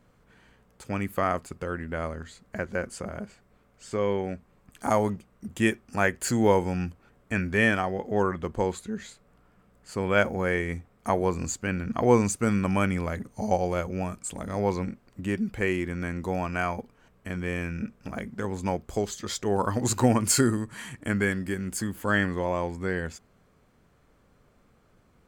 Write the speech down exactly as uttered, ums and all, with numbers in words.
twenty-five to thirty dollars at that size. So I would get like two of them, and then I would order the posters. So that way I wasn't spending, I wasn't spending the money like all at once. Like I wasn't getting paid and then going out, and then like there was no poster store I was going to and then getting two frames while I was there.